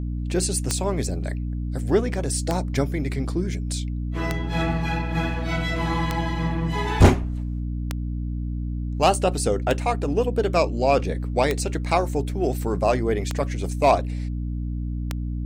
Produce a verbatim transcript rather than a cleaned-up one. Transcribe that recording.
just as the song is ending. I've really got to stop jumping to conclusions. Last episode, I talked a little bit about logic, why it's such a powerful tool for evaluating structures of thought.